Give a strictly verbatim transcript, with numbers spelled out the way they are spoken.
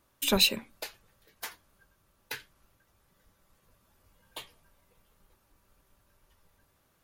czasie